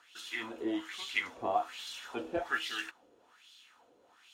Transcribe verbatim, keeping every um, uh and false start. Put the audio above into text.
in a cooking pot. The temperature